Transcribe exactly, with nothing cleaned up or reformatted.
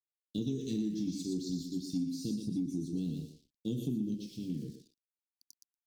Other energy sources receive subsidies as well, often much higher.